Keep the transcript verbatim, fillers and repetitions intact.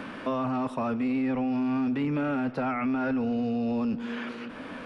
الله خبير بما تعملون